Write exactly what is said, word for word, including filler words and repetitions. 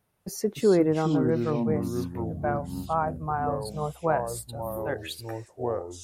It is situated on the River Wiske, about five miles northwest of Thirsk.